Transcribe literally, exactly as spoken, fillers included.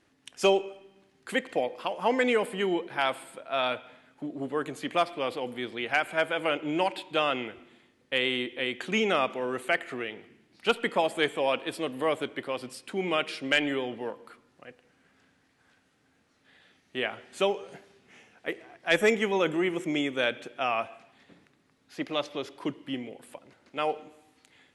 So, quick poll. How, how many of you have, uh, who, who work in C plus plus, obviously, have, have ever not done a, a cleanup or refactoring just because they thought it's not worth it because it's too much manual work, right? Yeah, so I, I think you will agree with me that uh, C plus plus could be more fun. Now,